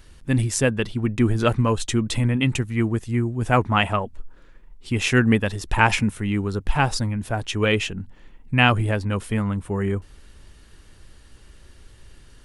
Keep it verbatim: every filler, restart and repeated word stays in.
Then he said that he would do his utmost to obtain an interview with you without my help. He assured me that his passion for you was a passing infatuation. Now he has no feeling for you.